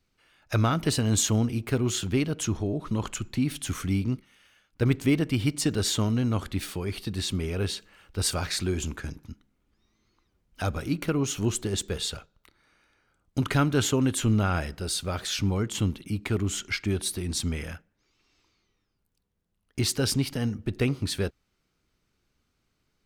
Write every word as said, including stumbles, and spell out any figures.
Er mahnte seinen Sohn Ikarus, weder zu hoch noch zu tief zu fliegen, damit weder die Hitze der Sonne noch die Feuchte des Meeres das Wachs lösen könnten. Aber Ikarus wusste es besser. Und kam der Sonne zu nahe, das Wachs schmolz und Ikarus stürzte ins Meer. Ist das nicht ein bedenkenswerter